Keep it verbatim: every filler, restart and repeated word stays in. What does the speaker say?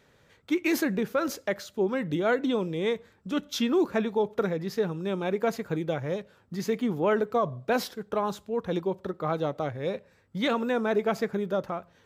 कि इस defence expo में डीआरडीओ ने जो चिनूक हेलीकॉप्टर है, जिसे हमने अमेरिका से खरीदा है, जिसे कि वर्ल्ड का बेस्ट ट्रांसपोर्ट हेलीकॉप्टर कहा जाता है, ये हमने अमेरिका से खरीदा था।